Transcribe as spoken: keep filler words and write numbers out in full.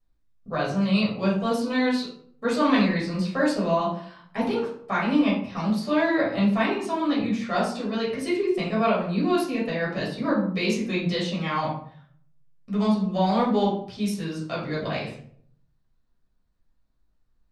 resonate with listeners for so many reasons. First of all, I think finding a counselor and finding someone that you trust to really, because if you think about it, when you go see a therapist, you are basically dishing out the most vulnerable pieces of your life.